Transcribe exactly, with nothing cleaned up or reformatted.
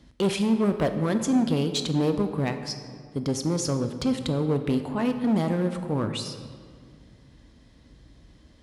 If he were but once engaged to Mabel Grex, the dismissal of Tifto would be quite a matter of course.